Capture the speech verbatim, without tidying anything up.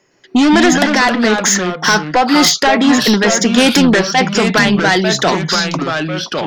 Numerous academics have published studies investigating the effects of buying value stocks.